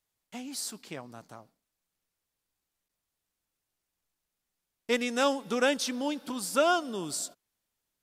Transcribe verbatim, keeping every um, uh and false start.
É isso que é o Natal. Ele não, durante muitos anos,